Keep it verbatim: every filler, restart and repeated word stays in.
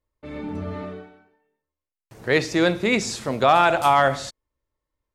Grace to you and peace from God our